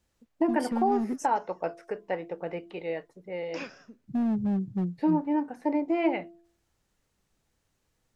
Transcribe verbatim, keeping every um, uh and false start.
なんかあのコースターとか作ったりとかできるやつで、うんうんうんうん。そうね、なんかそれで、